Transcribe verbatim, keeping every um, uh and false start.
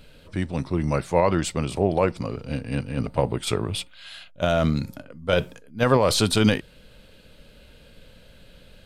people, including my father, who spent his whole life in the in, in the public service. Um, but nevertheless, it's an